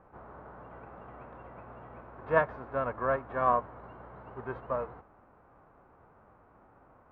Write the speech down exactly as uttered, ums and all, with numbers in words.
Jackson's done a great job with this boat.